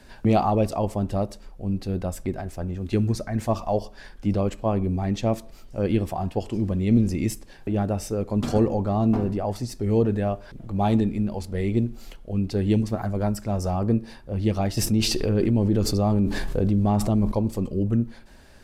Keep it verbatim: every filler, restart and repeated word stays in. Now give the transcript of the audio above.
mehr Arbeitsaufwand hat und äh, das geht einfach nicht. Und hier muss einfach auch die deutschsprachige Gemeinschaft äh, ihre Verantwortung übernehmen. Sie ist ja das äh, Kontrollorgan, äh, die Aufsichtsbehörde der Gemeinden in Ostbelgien und äh, hier muss man einfach ganz klar sagen, äh, hier reicht es nicht äh, immer wieder zu sagen, äh, die Maßnahme kommt von oben.